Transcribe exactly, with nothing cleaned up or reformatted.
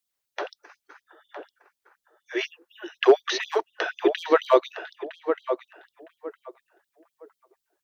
Vinden tok seg opp utover dagen.